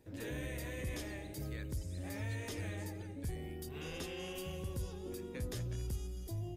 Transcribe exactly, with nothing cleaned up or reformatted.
Hey, yes. Hey, hey. Mm.